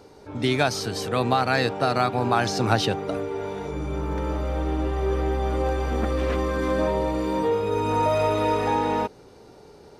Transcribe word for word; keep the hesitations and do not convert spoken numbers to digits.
네가 스스로 말하였다라고 말씀하셨다.